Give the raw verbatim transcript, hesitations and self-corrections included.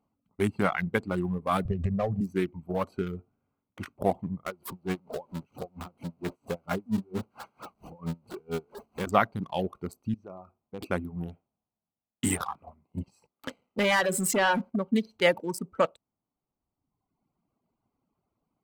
welcher ein Bettlerjunge war, der genau dieselben Worte gesprochen, also vom selben Ort gesprochen hat wie jetzt der Reisende. Und äh, er sagt dann auch, dass dieser Bettlerjunge Eranon hieß. Naja, das ist ja noch nicht der große Plot.